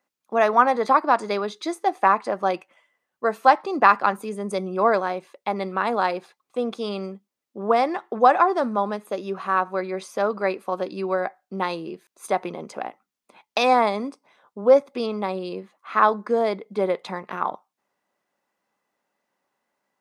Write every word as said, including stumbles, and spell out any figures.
what I wanted to talk about today was just the fact of like reflecting back on seasons in your life and in my life, thinking, when, what are the moments that you have where you're so grateful that you were naive stepping into it? And with being naive, how good did it turn out?